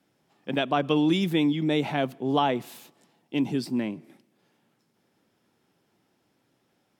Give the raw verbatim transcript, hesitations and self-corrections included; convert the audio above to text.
and that by believing you may have life in his name.